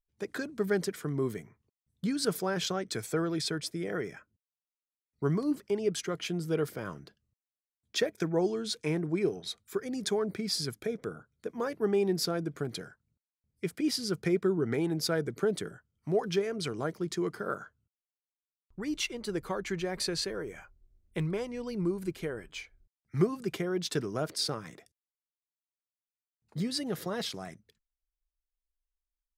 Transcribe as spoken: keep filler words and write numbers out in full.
that could prevent it from moving. Use a flashlight to thoroughly search the area. Remove any obstructions that are found. Check the rollers and wheels for any torn pieces of paper that might remain inside the printer. If pieces of paper remain inside the printer, more jams are likely to occur. Reach into the cartridge access area and manually move the carriage. Move the carriage to the left side. Using a flashlight,